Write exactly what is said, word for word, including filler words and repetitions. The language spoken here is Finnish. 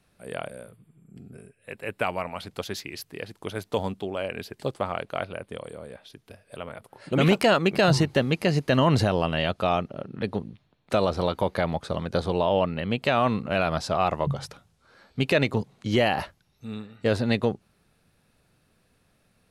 ja että et tämä on varmaan sitten tosi siistiä. Ja sitten kun se tuohon tulee, niin sitten olet vähän aikaa silleen, että joo joo, ja sitten elämä jatkuu. No, no mikä, mikä, on sitten, mikä sitten on sellainen, joka on niin kuin tällaisella kokemuksella, mitä sulla on, niin mikä on elämässä arvokasta? Mikä niin kuin jää? Mm. Jos niin kuin